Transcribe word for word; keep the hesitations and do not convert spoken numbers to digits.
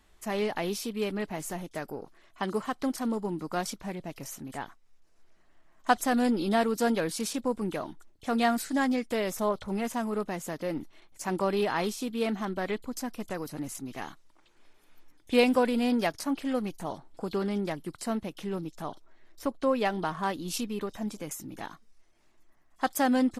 사 일 아이씨비엠을 발사했다고 한국합동참모본부가 십팔 일 밝혔습니다. 합참은 이날 오전 열 시 십오 분경 평양 순안 일대에서 동해상으로 발사된 장거리 아이씨비엠 한 발을 포착했다고 전했습니다. 비행거리는 약 천 킬로미터, 고도는 약 육천백 킬로미터, 속도 약 마하 이십이로 탐지됐습니다. 합참은